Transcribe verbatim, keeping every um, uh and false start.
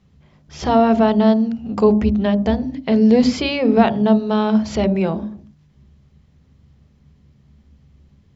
Saravanan Gopinathan and Lucy Ratnammah Samuel.